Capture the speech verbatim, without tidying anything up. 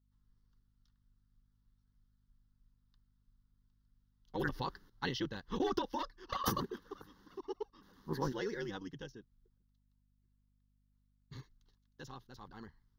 Oh, what the fuck? I didn't shoot that. Oh, what the fuck? Slightly early, heavily contested. That's Hoff. That's Hoff Dimer.